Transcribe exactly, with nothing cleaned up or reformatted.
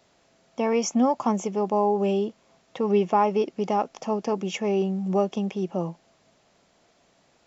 there is no conceivable way to revive it without total betraying working people